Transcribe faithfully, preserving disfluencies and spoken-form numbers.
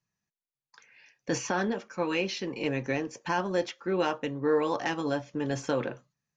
The son of Croatian immigrants, Pavelić grew up in rural Eveleth, Minnesota.